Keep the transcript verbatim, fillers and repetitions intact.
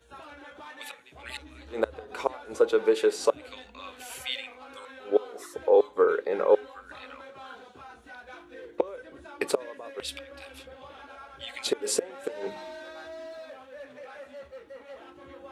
that they're caught in such a vicious cycle of feeding the wolf over and over and over. But it's all about perspective. You can say the same thing